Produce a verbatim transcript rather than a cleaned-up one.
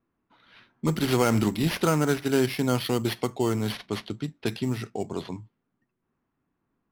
Мы призываем другие страны, разделяющие нашу обеспокоенность, поступить таким же образом.